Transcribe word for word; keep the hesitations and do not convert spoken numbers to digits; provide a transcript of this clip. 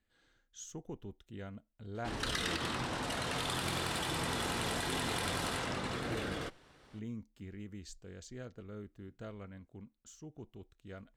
Sukututkijan lähtö. Linkkirivistö, ja sieltä löytyy tällainen kuin Sukututkijan